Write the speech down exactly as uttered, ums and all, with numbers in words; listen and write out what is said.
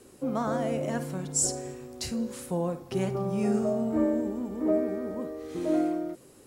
My efforts to forget you